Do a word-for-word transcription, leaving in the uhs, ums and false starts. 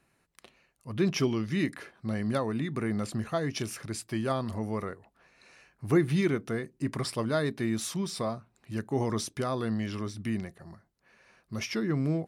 Один чоловік на ім'я Олібрій, насміхаючись з християн, говорив: «Ви вірите і прославляєте Ісуса, якого розп'яли між розбійниками». На що йому